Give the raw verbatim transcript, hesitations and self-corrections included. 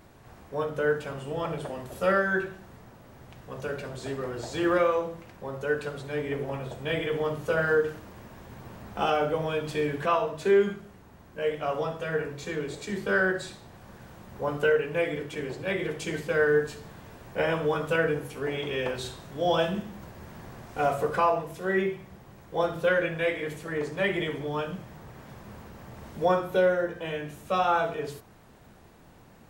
one third times one is one third. one third times zero is zero. one third times negative one is negative one third. Uh, going to column two, uh, one third and two is two thirds. one third and negative two is negative two thirds. And one third and three is one. Uh, for column three, one third and negative three is negative one. one third and five is